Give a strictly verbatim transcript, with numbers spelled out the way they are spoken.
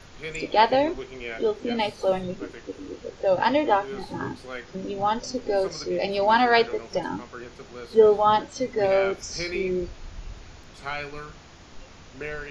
Together, you'll see a nice flowing we can use it. So under document map, you want to go to, and you'll want to write this down. You'll want to go to Tyler, Mary.